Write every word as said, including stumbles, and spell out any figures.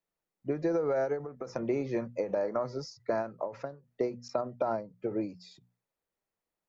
Due to the variable presentation, a diagnosis can often take some time to reach.